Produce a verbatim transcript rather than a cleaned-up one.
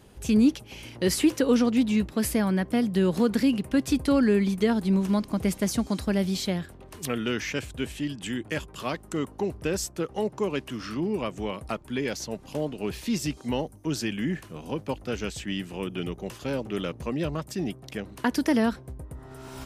Martinique, suite aujourd'hui du procès en appel de Rodrigue Petitot, le leader du mouvement de contestation contre la vie chère. Le chef de file du R P R A C conteste encore et toujours avoir appelé à s'en prendre physiquement aux élus. Reportage à suivre de nos confrères de la Première Martinique. À tout à l'heure.